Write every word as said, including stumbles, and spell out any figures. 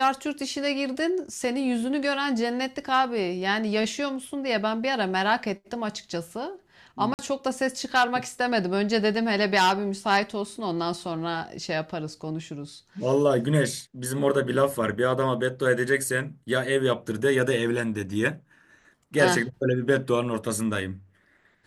Çarçurt işine girdin. Senin yüzünü gören cennetlik abi. Yani yaşıyor musun diye ben bir ara merak ettim açıkçası. Ama çok da ses çıkarmak istemedim. Önce dedim hele bir abi müsait olsun ondan sonra şey yaparız konuşuruz. Vallahi Güneş, bizim orada bir laf var. Bir adama beddua edeceksen ya ev yaptır de ya da evlen de diye. Heh. Gerçekten böyle bir bedduanın ortasındayım.